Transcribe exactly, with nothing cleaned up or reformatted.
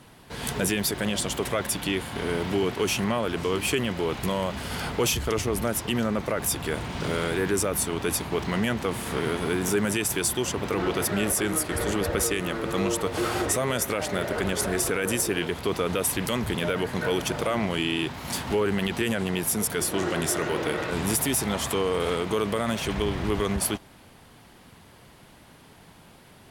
Надеемся, конечно, что в практике их будет очень мало, либо вообще не будет, но очень хорошо знать именно на практике реализацию вот этих вот моментов, взаимодействие служб, которые работают с медицинских, служб спасения, потому что самое страшное, это, конечно, если родители или кто-то отдаст ребенка, не дай бог он получит травму, и вовремя ни тренер, ни медицинская служба не сработает. Действительно, что город Барановичи был выбран не случайно.